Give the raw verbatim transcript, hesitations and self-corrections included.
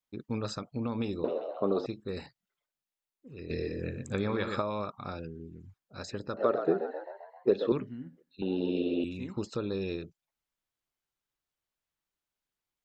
unos, am- un amigo conocí que eh, habían viajado al- a cierta parte del sur Ujú. y Sí. justo le